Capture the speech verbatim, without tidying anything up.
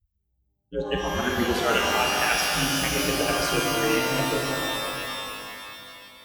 If one hundred people start a podcast, I can get to episode three.